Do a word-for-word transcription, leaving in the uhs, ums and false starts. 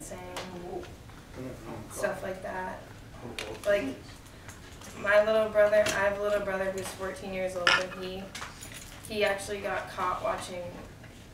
saying whoop, stuff like that. Like my little brother, I have a little brother who's fourteen years old, and he he actually got caught watching